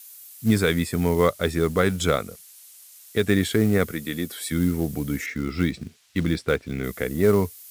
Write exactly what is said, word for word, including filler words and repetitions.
независимого Азербайджана. Это решение определит всю его будущую жизнь и блистательную карьеру